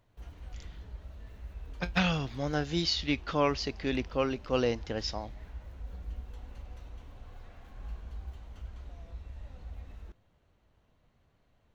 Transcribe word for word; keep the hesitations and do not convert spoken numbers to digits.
Alors, mon avis sur l'école, c'est que l'école, l'école est intéressante.